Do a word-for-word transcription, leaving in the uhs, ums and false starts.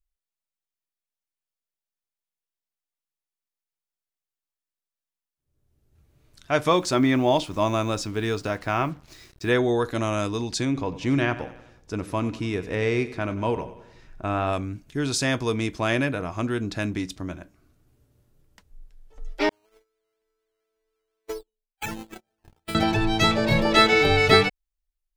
Hi folks, I'm Ian Walsh with online lesson videos dot com. Today we're working on a little tune called June Apple. It's in a fun key of A, kind of modal. Um, here's a sample of me playing it at one hundred ten beats per minute.